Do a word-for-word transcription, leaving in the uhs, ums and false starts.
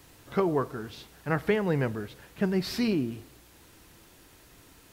co-workers, and our family members? Can they see